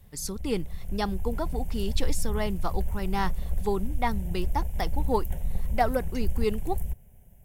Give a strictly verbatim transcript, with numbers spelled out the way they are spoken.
số tiền nhằm cung cấp vũ khí cho Israel và Ukraine vốn đang bế tắc tại Quốc hội. Đạo luật ủy quyền quốc